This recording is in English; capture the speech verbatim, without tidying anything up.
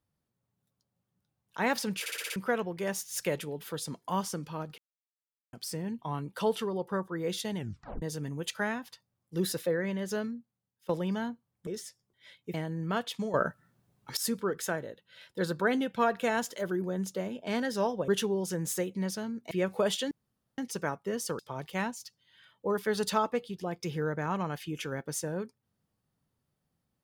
I have some tr- incredible guests scheduled for some awesome podcasts up soon on cultural appropriation and ism and witchcraft, Luciferianism, Thelema, and much more. I'm super excited. There's a brand new podcast every Wednesday, and as always, Rituals in Satanism. If you have questions about this or podcast, or if there's a topic you'd like to hear about on a future episode,